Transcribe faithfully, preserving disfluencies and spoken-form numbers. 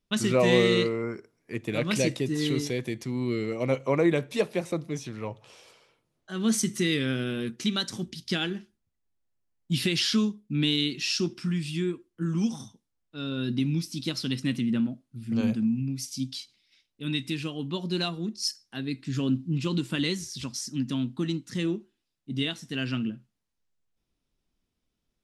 Moi, Genre, c'était. euh, et t'es Ah, la moi, claquette, c'était. chaussettes et tout. euh, on a, on a eu la pire personne possible, genre. Ah, moi, c'était euh, climat tropical. Il fait chaud, mais chaud pluvieux, lourd. Euh, des moustiquaires sur les fenêtres, évidemment, vu le nombre de Ouais. moustiques. Et on était genre au bord de la route, avec genre une genre de falaise. Genre, on était en colline très haut. Et derrière, c'était la jungle.